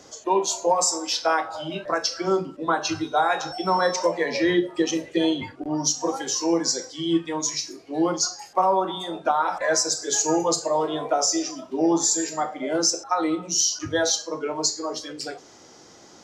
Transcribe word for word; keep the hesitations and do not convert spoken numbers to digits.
todos possam estar aqui praticando uma atividade que não é de qualquer jeito, porque a gente tem os professores aqui, tem os instrutores, para orientar essas pessoas, para orientar seja um idoso, seja uma criança, além dos diversos programas que nós temos aqui.